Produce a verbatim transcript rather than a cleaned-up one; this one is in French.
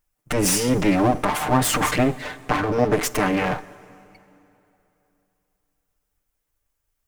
paisible et haut parfois soufflé par le monde extérieur.